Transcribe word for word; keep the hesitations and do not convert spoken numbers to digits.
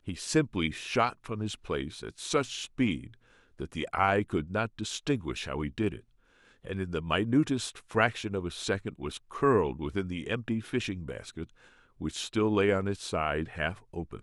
He simply shot from his place at such speed that the eye could not distinguish how he did it, and in the minutest fraction of a second was curled within the empty fishing basket, which still lay on its side half open.